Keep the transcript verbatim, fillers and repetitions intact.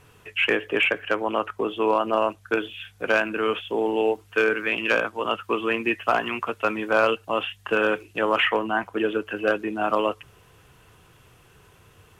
sértésekre vonatkozóan a közrendről szóló törvényre vonatkozó indítványunkat, amivel azt javasolnánk, hogy az ötezer dinár alatt